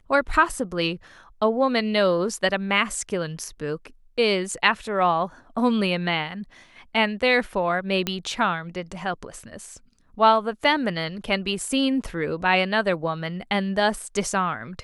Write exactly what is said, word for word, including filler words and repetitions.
Or possibly a woman knows that a masculine spook is, after all, only a man, and therefore may be charmed into helplessness, while the feminine can be seen through by another woman and thus disarmed.